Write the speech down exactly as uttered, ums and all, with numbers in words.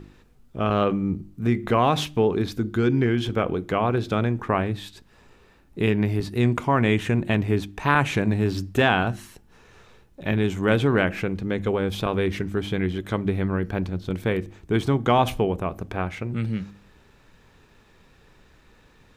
Um, the gospel is the good news about what God has done in Christ, in his incarnation and his passion, his death, and his resurrection to make a way of salvation for sinners who come to him in repentance and faith. There's no gospel without the passion. Mm-hmm.